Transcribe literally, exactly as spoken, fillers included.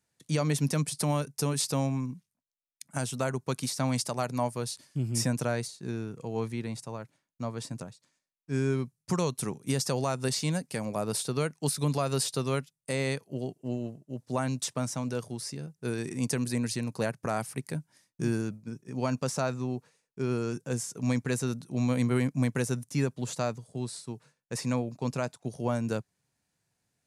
e ao mesmo tempo estão a, estão, estão a ajudar o Paquistão a instalar novas uhum. centrais, uh, ou a vir a instalar novas centrais. Uh, por outro, este é o lado da China, que é um lado assustador. O segundo lado assustador é o, o, o plano de expansão da Rússia uh, em termos de energia nuclear para a África. Uh, o ano passado uh, uma, empresa, uma, uma empresa detida pelo Estado russo assinou um contrato com o Ruanda